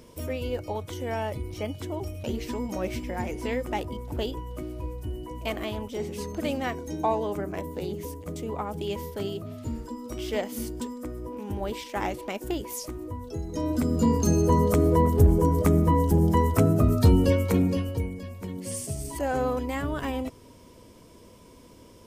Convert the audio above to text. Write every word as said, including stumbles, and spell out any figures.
Free Ultra Gentle Facial Moisturizer by Equate. And I am just putting that all over my face to obviously just moisturize my face. So now I am